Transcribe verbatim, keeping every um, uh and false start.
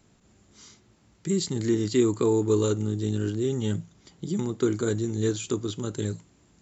песни для детей у кого было одно день рождения ему только один лет что посмотрел